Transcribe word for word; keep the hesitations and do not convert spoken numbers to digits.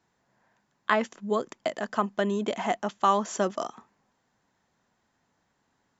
I've worked at a company that had a file server.